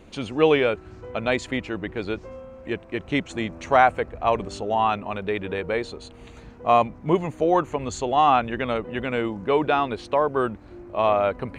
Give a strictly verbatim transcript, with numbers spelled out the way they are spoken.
which is really a, a nice feature because it, it, it keeps the traffic out of the salon on a day-to-day basis. Um, moving forward from the salon, you're gonna, you're gonna go down the starboard uh, companion